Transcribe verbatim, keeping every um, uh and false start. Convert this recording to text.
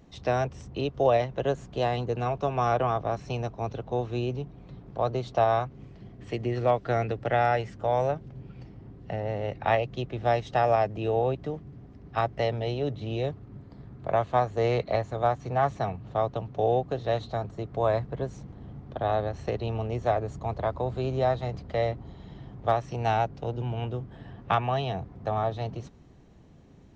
Gestantes e puérperas que ainda não tomaram a vacina contra a Covid podem estar se deslocando para a escola. É, a equipe vai estar lá de oito até meio-dia para fazer essa vacinação. Faltam poucas gestantes e puérperas para serem imunizadas contra a Covid e a gente quer vacinar todo mundo amanhã. Então a gente